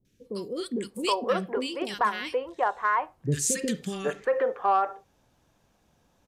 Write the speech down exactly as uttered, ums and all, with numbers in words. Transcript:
Cựu ước được viết Cựu ước bằng được tiếng viết Do bằng Thái. tiếng Do Thái. The second part The second part